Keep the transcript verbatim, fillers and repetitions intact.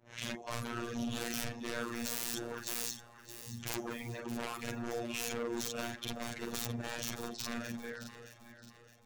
You are a legendary source, doing them rock and roll shows back to back. It was a magical time there.